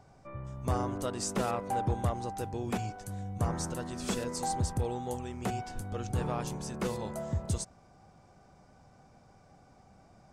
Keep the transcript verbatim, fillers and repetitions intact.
Mám tady stát, nebo mám za tebou jít? Mám ztratit vše, co jsme spolu mohli mít? Proč nevážím si toho, co